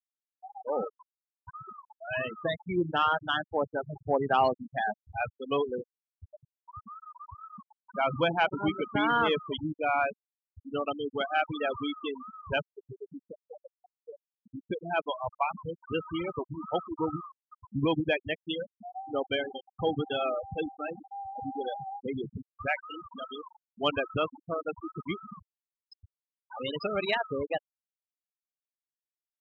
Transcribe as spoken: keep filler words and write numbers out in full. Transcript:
Oh. Hey, thank you, nine nine four seven, forty dollars in cash. Absolutely. Guys, we're happy we could be here for you guys. You know what I mean? We're happy that we can definitely we couldn't have a, a boxing this year, but we hopefully will be, we will be back next year. You know, bearing the COVID uh, place thing. We get a maybe a vaccine, you know what I mean? One that doesn't turn us into mutants. I mean, it's already out there. We got